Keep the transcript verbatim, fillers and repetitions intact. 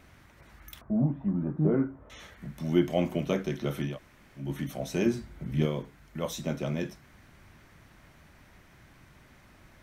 Ou, si vous êtes seul, vous pouvez prendre contact avec la Fédération Homophile française via leur site internet